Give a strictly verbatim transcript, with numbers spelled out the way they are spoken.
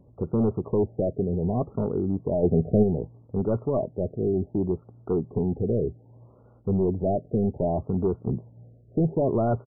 to finish a close second in an optional eighty thousand claimer. And guess what? That's where we see this great king today, in the exact same class and distance. Since that last